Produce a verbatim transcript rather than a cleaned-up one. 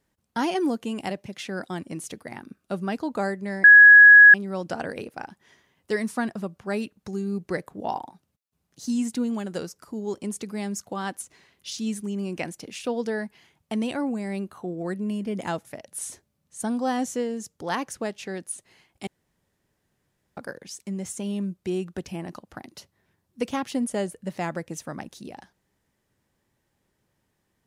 I am looking at a picture on Instagram of Michael Gardner and his nine-year-old daughter Ava. They're in front of a bright blue brick wall. He's doing one of those cool Instagram squats. She's leaning against his shoulder, and they are wearing coordinated outfits. Sunglasses, black sweatshirts, and joggers in the same big botanical print. The caption says the fabric is from IKEA.